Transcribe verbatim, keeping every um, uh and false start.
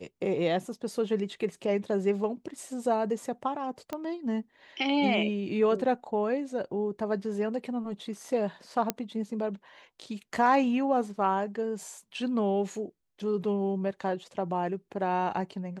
e- e- essas pessoas de elite que eles querem trazer vão precisar desse aparato também, né? É, E, e outra coisa, o tava dizendo aqui na notícia, só rapidinho assim, Bárbara, que caiu as vagas de novo do, do mercado de trabalho para aqui na Inglaterra.